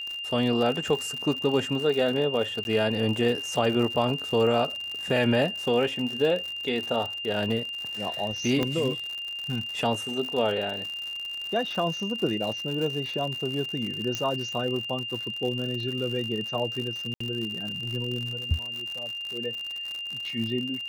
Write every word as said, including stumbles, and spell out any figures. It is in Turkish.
son yıllarda çok sıklıkla başımıza gelmeye başladı. Yani önce Cyberpunk, sonra F M, sonra şimdi de G T A. Yani ya aslında bir o... şanssızlık var yani. Ya şanssızlık da değil. Aslında biraz eşyanın tabiatı gibi. Bir de sadece Cyberpunk'la, Football Manager'la ve G T A altı ile sınırlı değil. Yani bugün oyunların maliyeti artık böyle iki yüz elli üç